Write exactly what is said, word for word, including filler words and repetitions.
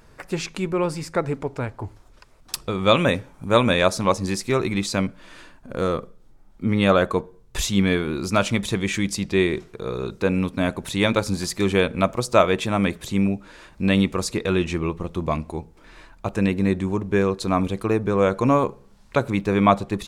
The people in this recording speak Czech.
Těžký bylo získat hypotéku? Velmi, velmi. Já jsem vlastně zjistil, i když jsem uh, měl jako příjmy značně převyšující ty, uh, ten nutný jako příjem, tak jsem zjistil, že naprostá většina mých příjmů není prostě eligible pro tu banku. A ten jediný důvod byl, co nám řekli, bylo jako, no, tak víte, vy máte ty